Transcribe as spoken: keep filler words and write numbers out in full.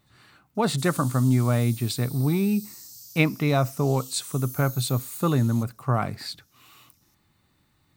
What's different from New Age is that we empty our thoughts for the purpose of filling them with Christ.